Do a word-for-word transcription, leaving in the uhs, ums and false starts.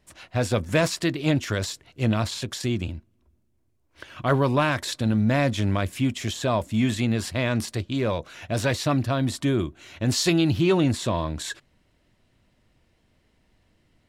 has a vested interest in us succeeding. I relaxed and imagined my future self using his hands to heal, as I sometimes do, and singing healing songs.